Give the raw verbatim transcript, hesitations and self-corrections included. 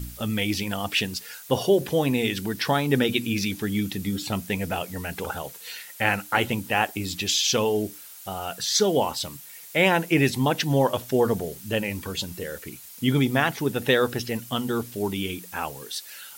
amazing options. The whole point is we're trying to make it easy for you to do something about your mental health. And I think that is just so, uh, so awesome. And it is much more affordable than in-person therapy. You can be matched with a therapist in under forty-eight hours.